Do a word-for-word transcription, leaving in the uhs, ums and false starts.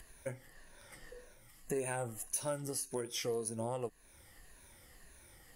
They have tons of sports shows in all of